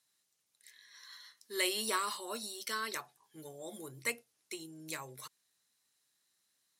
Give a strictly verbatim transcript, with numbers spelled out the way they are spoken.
你也可以加入我們的電郵群